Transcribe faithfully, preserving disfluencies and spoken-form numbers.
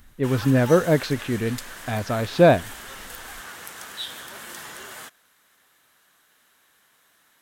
It was never executed, as I said.